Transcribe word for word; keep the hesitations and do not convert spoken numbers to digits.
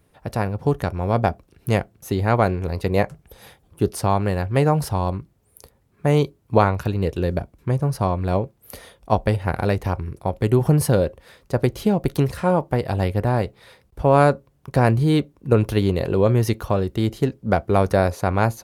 อาจารย์ก็พูดกลับมาว่าแบบเนี่ย สี่ห้า วันหลังจากเนี้ยหยุดซ้อมเลยนะไม่ต้องซ้อมไม่วางคลาริเนตเลยแบบไม่ต้องซ้อมแล้วออกไปหาอะไรทำออกไปดูคอนเสิร์ตจะไปเที่ยวไปกินข้าวไปอะไรก็ได้เพราะว่าการที่ดนตรีเนี่ยหรือว่า music quality ที่แบบเราจะสามารถ